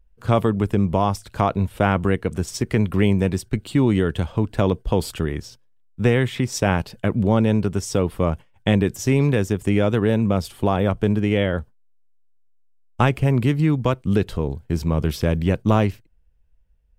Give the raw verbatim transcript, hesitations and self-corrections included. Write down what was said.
covered with embossed cotton fabric of the sickened green that is peculiar to hotel upholsteries. There she sat at one end of the sofa, and it seemed as if the other end must fly up into the air. "I can give you but little," his mother said, "yet life